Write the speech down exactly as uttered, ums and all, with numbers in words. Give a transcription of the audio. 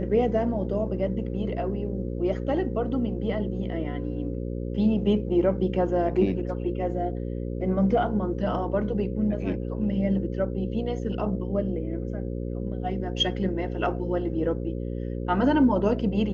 التربية ده موضوع بجد كبير قوي و- ويختلف برضو من بيئة لبيئة. يعني في بيت بيربي كذا، بيت اكيد. بيربي كذا، من منطقة لمنطقة برضو بيكون مثلا اكيد. الأم هي اللي بتربي، في ناس الأب هو اللي، يعني مثلا الأم غايبة بشكل ما فالأب هو اللي بيربي. فعامة الموضوع كبير